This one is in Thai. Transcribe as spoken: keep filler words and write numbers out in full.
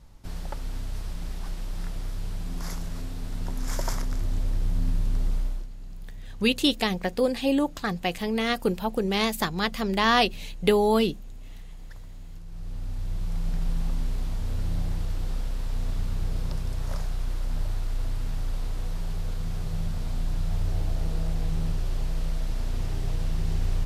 วิธีการกระตุ้นให้ลูกคลานไปข้างหน้าคุณพ่อคุณแม่สามารถทำได้โดย